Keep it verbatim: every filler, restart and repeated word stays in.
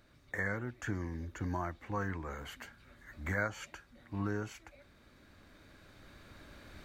Add a tune to my playlist. Guest list.